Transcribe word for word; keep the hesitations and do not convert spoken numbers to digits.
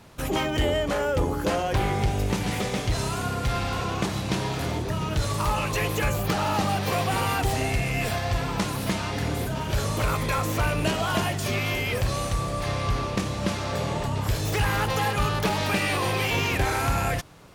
Nie время уходить. Очень снова провози. Правда сам налачи. В кратеру